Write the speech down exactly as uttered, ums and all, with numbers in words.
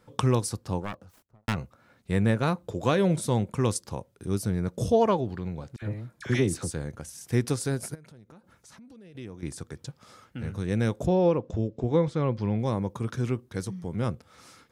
클러스터가 얘네가 고가용성 클러스터, 이것은 얘네 코어라고 부르는 것 같아요. 네. 그게 있었어요. 그러니까 데이터 센터니까 삼분의 일이 여기 있었겠죠. 음. 네, 얘네가 코어 고, 고가용성을 부르는 건 아마 그렇게 계속 보면